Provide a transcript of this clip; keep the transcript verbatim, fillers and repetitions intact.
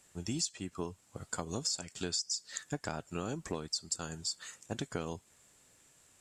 These people were a couple of cyclists, a gardener employed sometimes, and a girl.